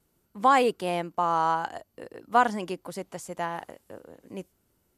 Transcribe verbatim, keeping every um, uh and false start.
vaikeampaa, varsinkin kun sitten sitä, niitä